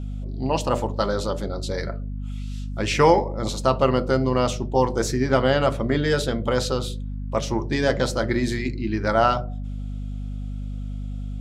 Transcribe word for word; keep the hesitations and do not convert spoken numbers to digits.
nostra fortalesa financera. Això ens està permetent donar suport decididament a famílies i empreses per sortir d'aquesta crisi i liderar